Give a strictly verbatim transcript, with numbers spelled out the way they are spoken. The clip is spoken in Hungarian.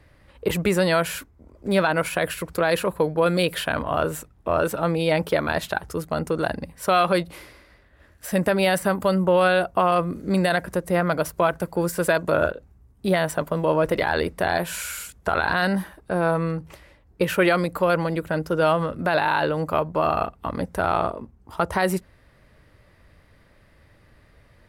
és bizonyos nyilvánosság strukturális okokból mégsem az, az, ami ilyen kiemelt státuszban tud lenni. Szóval, hogy szerintem ilyen szempontból a Mindenek a teteje meg a Spartacus az ebből ilyen szempontból volt egy állítás talán, um, és hogy amikor mondjuk nem tudom, beleállunk abba, amit a hatházi